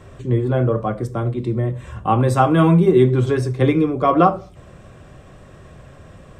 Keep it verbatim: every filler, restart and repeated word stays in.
New Zealand और पाकिस्तान की टीमें आमने सामने होंगी, एक दूसरे से खेलेंगे मुकाबला।